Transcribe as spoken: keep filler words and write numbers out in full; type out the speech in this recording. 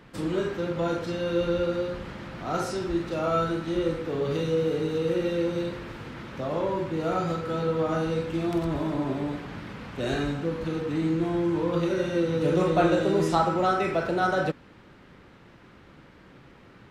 सुनत बच अस विचार जे तोहे, तो ब्याह करवाए क्यों तैं दुख दीनों मोहे। जदों पंडित नूं सतगुरां दे बचनां दा